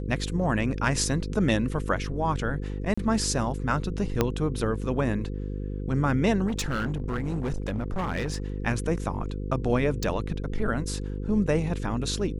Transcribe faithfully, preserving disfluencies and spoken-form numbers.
Next morning I sent the men for fresh water, and myself mounted the hill to observe the wind. When my men returned, bringing with them a prize, as they thought, a boy of delicate appearance, whom they had found asleep.